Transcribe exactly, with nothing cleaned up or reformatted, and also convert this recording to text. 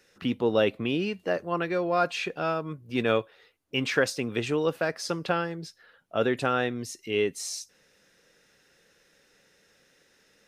people like me that want to go watch, um, you know, interesting visual effects sometimes. Other times it's